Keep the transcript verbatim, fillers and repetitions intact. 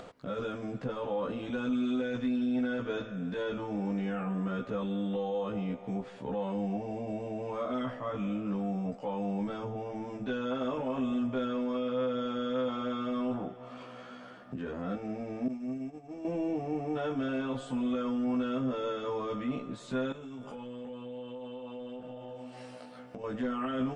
ألم تر إلى الذين بدلوا نعمة الله كفرا وأحلوا قومهم دار البوار جهنم يصلونها وبئس القرار وجعلوا